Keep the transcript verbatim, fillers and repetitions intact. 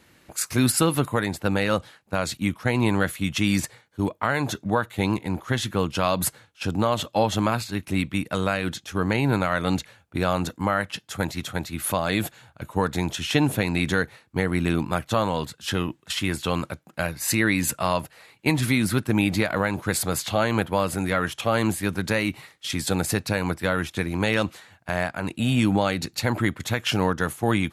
Exclusive, according to the Mail, that Ukrainian refugees who aren't working in critical jobs should not automatically be allowed to remain in Ireland beyond March twenty twenty-five, according to Sinn Féin leader Mary Lou MacDonald. So she has done a, a series of interviews with the media around Christmas time. It was in the Irish Times the other day. She's done a sit-down with the Irish Daily Mail. Uh, an E U-wide temporary protection order for Ukraine